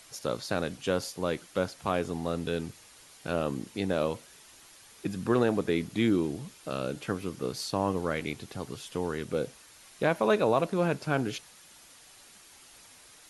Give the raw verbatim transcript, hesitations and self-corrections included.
stuff sounded just like Best Pies in London. Um, you know, it's brilliant what they do uh, in terms of the songwriting to tell the story. But yeah, I felt like a lot of people had time to sh-